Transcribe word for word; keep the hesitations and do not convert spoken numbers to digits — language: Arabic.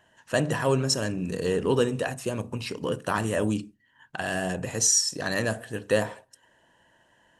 فانت حاول مثلا آه، الاوضه اللي انت قاعد فيها ما تكونش اضاءتها عاليه قوي، آه، بحيث يعني عينك ترتاح.